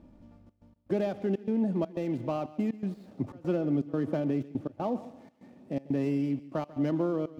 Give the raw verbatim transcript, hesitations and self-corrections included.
Good afternoon. My name is Bob Hughes. I'm president of the Missouri Foundation for Health and a proud member of